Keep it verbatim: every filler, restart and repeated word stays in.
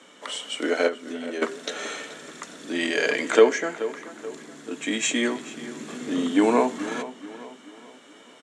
So you have the uh, the uh, enclosure, the G-Shield, the Uno,